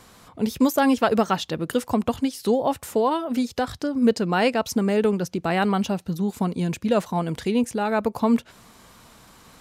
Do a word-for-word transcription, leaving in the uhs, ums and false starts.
Und ich muss sagen, ich war überrascht. Der Begriff kommt doch nicht so oft vor, wie ich dachte. Mitte Mai gab es eine Meldung, dass die Bayern-Mannschaft Besuch von ihren Spielerfrauen im Trainingslager bekommt.